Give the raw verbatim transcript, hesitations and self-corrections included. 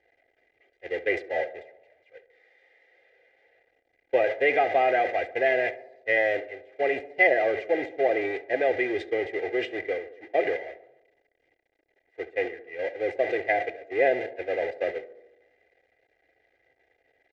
And then baseball history channels, right? But they got bought out by Fanatics, and in twenty ten or twenty twenty, M L B was going to originally go to Under Armour for a ten-year deal, and then something happened at the end, and then all of a sudden